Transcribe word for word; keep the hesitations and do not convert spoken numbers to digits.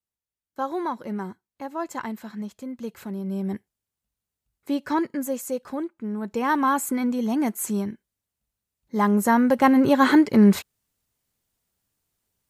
Warum auch immer, er wollte einfach nicht den Blick von ihr nehmen. Wie konnten sich Sekunden nur dermaßen in die Länge ziehen? Langsam begannen ihre Handinnenflächen